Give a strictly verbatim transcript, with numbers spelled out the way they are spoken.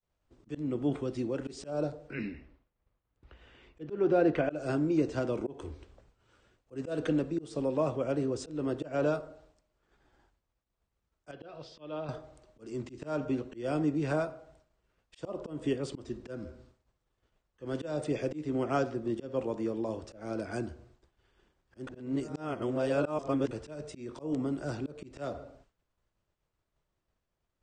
بالنبوة والرسالة يدل ذلك على أهمية هذا الركن، ولذلك النبي صلى الله عليه وسلم جعل أداء الصلاة والامتثال بالقيام بها شرطا في عصمة الدم، كما جاء في حديث معاذ بن جبل رضي الله تعالى عنه: عند النزاع ما يلاقى تأتي قوما أهل كتاب